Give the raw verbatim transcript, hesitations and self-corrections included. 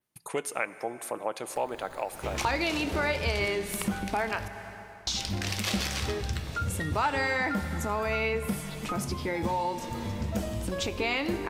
Kurz einen Punkt von heute Vormittag aufgreifen. All you're gonna need for it is butternut. Some butter, as always. Trusty Kerrygold. Some chicken.